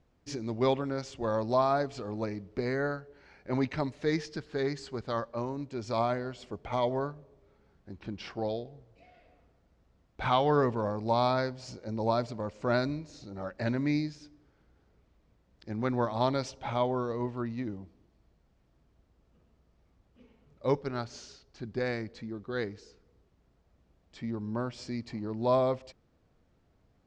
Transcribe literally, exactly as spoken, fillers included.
in the wilderness where our lives are laid bare and we come face to face with our own desires for power and control, power over our lives and the lives of our friends and our enemies, and when we're honest, power over you. Open us today to your grace, to your mercy, to your love,